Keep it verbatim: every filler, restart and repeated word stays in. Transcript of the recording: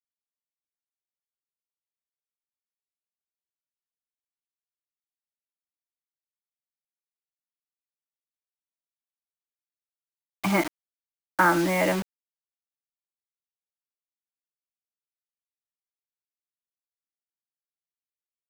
Anlıyorum.